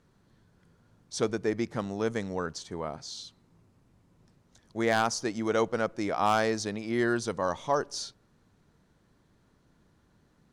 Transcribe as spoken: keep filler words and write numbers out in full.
so that they become living words to us. We ask that you would open up the eyes and ears of our hearts